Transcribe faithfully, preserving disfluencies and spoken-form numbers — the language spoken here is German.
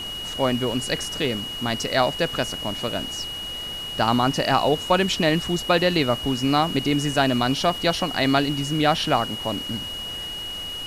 freuen wir uns extrem, meinte er auf der Pressekonferenz. Da mahnte er auch vor dem schnellen Fußball der Leverkusener, mit dem sie seine Mannschaft ja schon einmal in diesem Jahr schlagen konnten.